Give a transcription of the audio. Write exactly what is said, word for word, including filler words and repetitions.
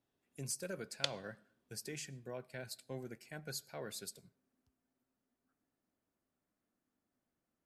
Instead of a tower, the station broadcast over the campus power system.